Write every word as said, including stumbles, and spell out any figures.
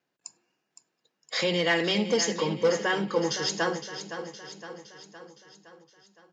Generalmente se comportan como sustancias.